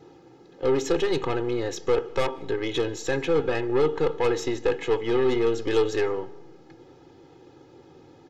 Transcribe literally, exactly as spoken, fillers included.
A resurgent economy has spurred talk the region's central bank will curb policies that drove euro yields below zero.